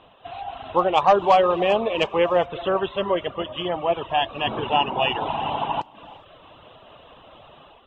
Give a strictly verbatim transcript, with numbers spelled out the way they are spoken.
We're going to hardwire them in, and if we ever have to service them, we can put G M WeatherPack connectors on them later.